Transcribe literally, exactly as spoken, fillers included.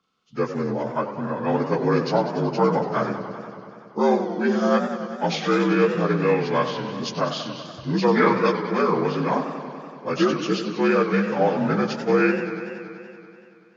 It's definitely a lot higher coming out. Now, when, it, when, it talk, when we're talking about padding, bro, we had Australia, Patty Mills last season, this past season. He was our yeah. better player, was he not? Like, statistically, I think all the minutes played,